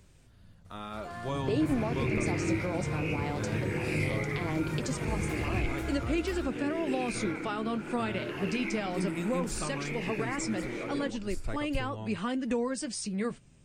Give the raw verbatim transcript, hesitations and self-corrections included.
Uh, well, they even market themselves as a Girls Gone Wild type environment, and it just crossed the line. In the pages of a federal lawsuit filed on Friday, the details of gross sexual harassment allegedly playing out behind the doors of senior